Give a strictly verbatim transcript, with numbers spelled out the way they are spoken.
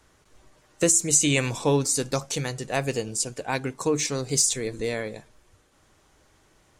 This museum holds the documented evidence of the agricultural history of the area.